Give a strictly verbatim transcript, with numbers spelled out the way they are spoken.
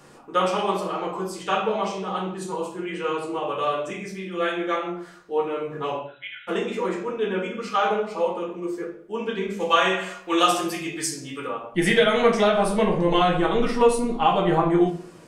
Und dann schauen wir uns noch einmal kurz die Standbaumaschine an, ein bisschen ausführlicher sind wir aber da in Sigis Video reingegangen. Und ähm, genau, das Video verlinke ich euch unten in der Videobeschreibung. Schaut dort ungefähr unbedingt vorbei und lasst dem Sigi ein bisschen Liebe da. Ihr seht, der Langmannschleifer ist immer noch normal hier angeschlossen, aber wir haben hier oben